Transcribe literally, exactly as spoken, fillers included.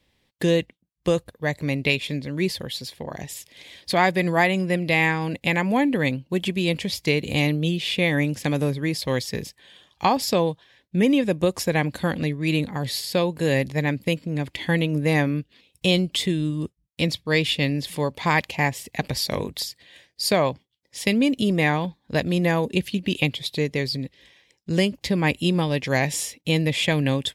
good book recommendations and resources for us. So I've been writing them down, and I'm wondering, would you be interested in me sharing some of those resources? Also, many of the books that I'm currently reading are so good that I'm thinking of turning them into inspirations for podcast episodes. So send me an email. Let me know if you'd be interested. There's a link to my email address in the show notes